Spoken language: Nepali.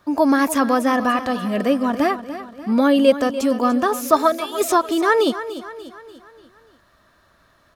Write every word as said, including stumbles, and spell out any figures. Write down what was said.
को माछा बजारबाट हिँड्दै गर्दा मैले त त्यो गन्ध सहनै सकिनँ नि।